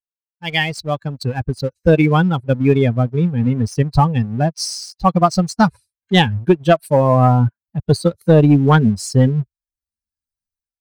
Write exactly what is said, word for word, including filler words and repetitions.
Hi guys, welcome to episode thirty-one of The Beauty of Ugly. My name is Sim Tong and let's talk about some stuff. Yeah, good job for uh, episode thirty-one, Sim.